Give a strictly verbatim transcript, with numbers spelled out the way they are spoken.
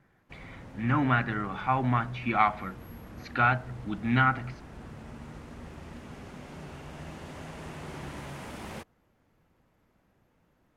No matter how much he offered, Scott would not accept.